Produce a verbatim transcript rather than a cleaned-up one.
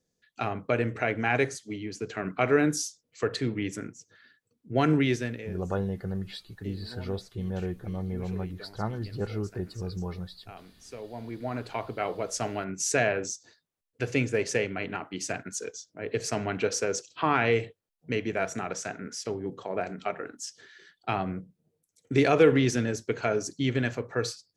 Um, but in pragmatics, we use the term utterance for two reasons. One reason is глобальные экономические кризисы, жесткие меры экономии во многих странах сдерживают эти возможности. So when we want to talk about what someone says, the things they say might not be sentences, right? If someone just says hi, maybe that's not a sentence, so we would call that an utterance. Um, the other reason is because even if a person